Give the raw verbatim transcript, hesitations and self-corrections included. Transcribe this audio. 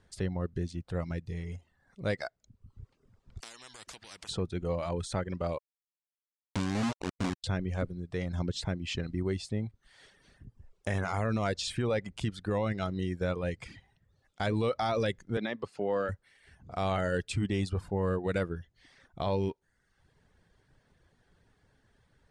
stay more busy throughout my day. Like, I remember a couple episodes ago, I was talking about how much time you have in the day and how much time you shouldn't be wasting. And I don't know, I just feel like it keeps growing on me that, like, I look, I, like, the night before or two days before, whatever, I'll